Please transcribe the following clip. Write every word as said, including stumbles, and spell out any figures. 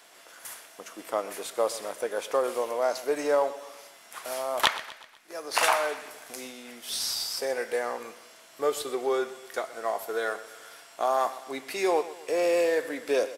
which we kind of discussed, and I think I started on the last video. Uh, the other side, we sanded down most of the wood, gotten it off of there. Uh, we peeled every bit